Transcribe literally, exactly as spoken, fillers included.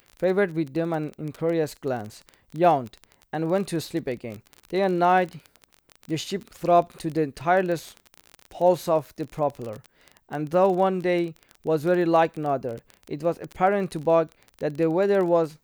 favored with them an incurious glance, yawned, and went to sleep again. Day and night the ship throbbed to the tireless pulse of the propeller, and though one day was very like another, it was apparent to Bogue that the weather was